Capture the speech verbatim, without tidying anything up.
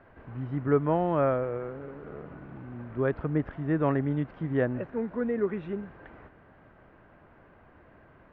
visiblement, euh, doit être maîtrisé dans les minutes qui viennent. Est-ce qu'on connaît l'origine ?